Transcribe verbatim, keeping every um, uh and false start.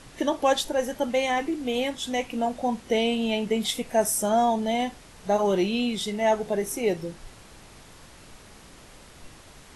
que não pode trazer também alimentos, né, que não contém a identificação, né, da origem, né, algo parecido?